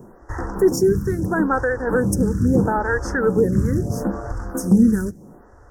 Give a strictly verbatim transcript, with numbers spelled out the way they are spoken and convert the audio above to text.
Did you think my mother never told me about our true lineage? Do you know